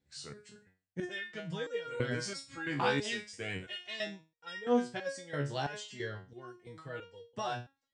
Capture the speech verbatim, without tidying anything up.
surgery. They're completely unaware. This is pre-LASIK thing. And I know his passing yards last year weren't incredible, but